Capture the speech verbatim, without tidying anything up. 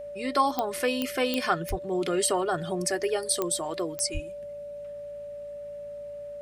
於多項非飛行服務隊所能控制的因素所導致